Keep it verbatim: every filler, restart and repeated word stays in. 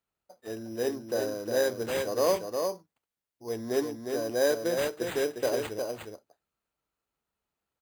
اللي انت لابس شراب وان انت لابس تيشيرت ازرق.